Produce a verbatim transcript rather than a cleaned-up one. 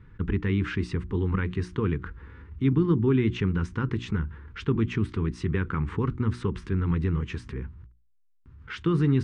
на притаившийся в полумраке столик, и было более чем достаточно, чтобы чувствовать себя комфортно в собственном одиночестве. Что за